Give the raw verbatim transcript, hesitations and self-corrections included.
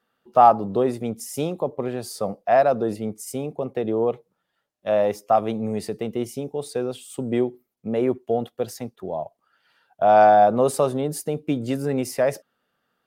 dois vírgula vinte e cinco, a projeção era dois vírgula vinte e cinco, anterior é, estava em um vírgula setenta e cinco, ou seja, subiu meio ponto percentual. Uh, nos Estados Unidos tem pedidos iniciais